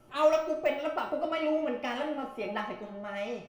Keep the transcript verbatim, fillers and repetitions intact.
เอาแล้วกูเป็นหรือเปล่ากูก็ไม่รู้เหมือนกันแล้วมึงมาเสียงดังใส่กูทำไม